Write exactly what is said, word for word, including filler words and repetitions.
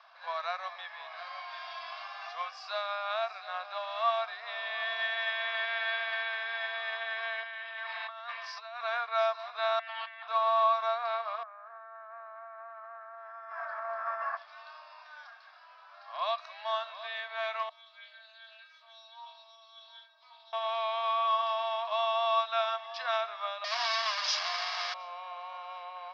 باره رو میبینم تو سر نداری من سر رفتن دارم آخ ماندی برو عالم کربلا